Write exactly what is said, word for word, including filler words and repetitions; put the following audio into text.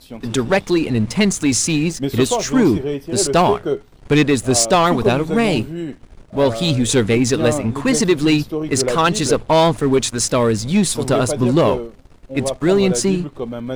directly and intensely sees, it is true, the star, but it is the star without a ray, while he who surveys it less inquisitively is conscious of all for which the star is useful to us below, its brilliancy,